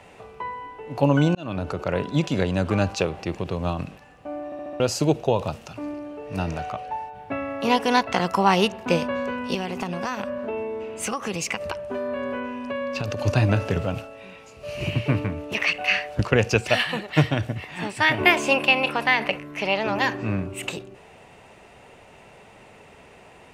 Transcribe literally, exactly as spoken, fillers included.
このみんなの中からユキがいなくなっちゃうっていうことが、これはすごく怖かったの。なんだかいなくなったら怖いって言われたのがすごく嬉しかった。ちゃんと答えになってるかなよかったこれやっちゃったそうそうやって真剣に答えてくれるのが好き、うん